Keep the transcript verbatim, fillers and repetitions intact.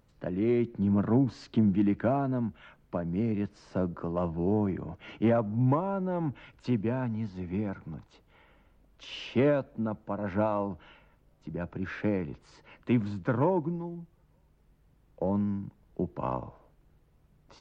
Столетним русским великанам помериться головою, и обманом тебя не свергнуть. Тщетно поражал тебя пришелец, ты вздрогнул, он упал.